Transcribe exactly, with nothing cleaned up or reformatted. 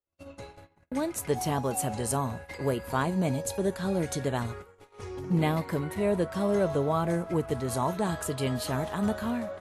Once the tablets have dissolved, wait five minutes for the color to develop. Now compare the color of the water with the dissolved oxygen chart on the card.